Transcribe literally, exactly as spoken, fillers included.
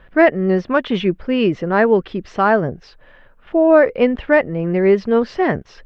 Threaten as much as you please, and I will keep silence, for in threatening there is no sense,